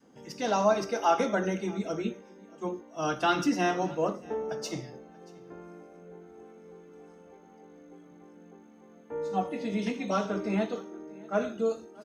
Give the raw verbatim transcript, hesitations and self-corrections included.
इसके अलावा इसके आगे बढ़ने के भी अभी जो चांसेस हैं वो बहुत अच्छे हैं। सिनॉप्टिक सिचुएशन की बात करते हैं तो कल जो